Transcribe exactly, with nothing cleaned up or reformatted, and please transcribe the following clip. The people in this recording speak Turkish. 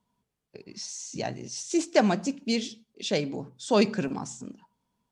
Yani sistematik bir şey bu. Soykırım aslında.